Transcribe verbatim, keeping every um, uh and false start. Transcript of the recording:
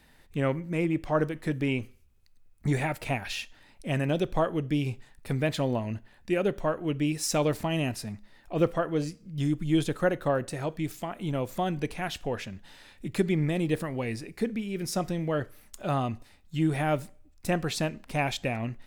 You know, maybe part of it could be you have cash, and another part would be conventional loan. The other part would be seller financing. Other part was you used a credit card to help you fi- you know, fund the cash portion. It could be many different ways. It could be even something where um, you have ten percent cash down